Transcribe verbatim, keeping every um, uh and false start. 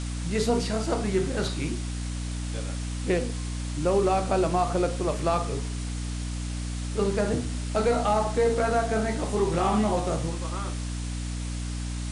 जिस वक्त शाह साहब ने ये बहस की कि लौला का लमा खलक़तुल अफ़लाक, तो कहते अगर आपके पैदा करने का प्रोग्राम ना होता तो